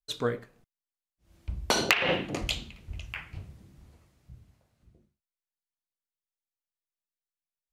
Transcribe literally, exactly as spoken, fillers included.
Let's break.